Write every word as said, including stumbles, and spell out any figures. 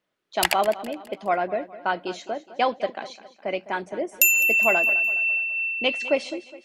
चंपावत में पिथौरागढ़, बागेश्वर या Uttarkashi? Correct answer is Pithoragarh. Next question,